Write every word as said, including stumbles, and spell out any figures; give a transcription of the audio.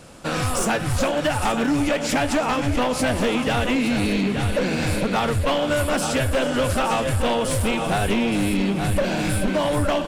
سجاد ابروی کج عباس حیدری بر بام مسجد رخ عباس میپریم. ما را